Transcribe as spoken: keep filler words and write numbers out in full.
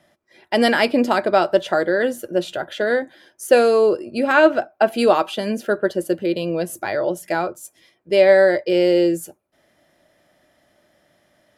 And then I can talk about the charters, the structure. So you have a few options for participating with Spiral Scouts. There is